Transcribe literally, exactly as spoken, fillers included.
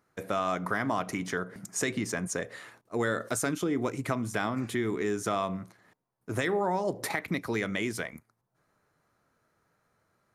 with uh, grandma teacher, Seiki Sensei, where essentially what he comes down to is um, they were all technically amazing.